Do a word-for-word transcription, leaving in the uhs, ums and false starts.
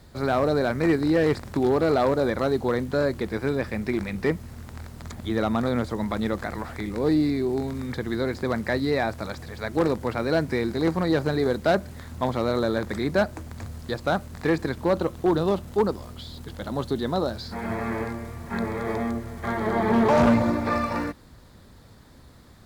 La hora de las mediodía es tu hora, la hora de Radio cuarenta que te cede gentilmente y de la mano de nuestro compañero Carlos Gil. Hoy un servidor Esteban Calle hasta las tres, ¿de acuerdo? Pues adelante, el teléfono ya está en libertad, vamos a darle a la teclita, ya está, tres tres cuatro uno dos uno dos. Esperamos tus llamadas.